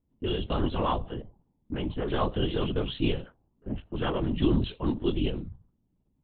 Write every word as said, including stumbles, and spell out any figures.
i les dones a l'altra, menys nosaltres i els Garcia, que ens posàvem junts on podíem.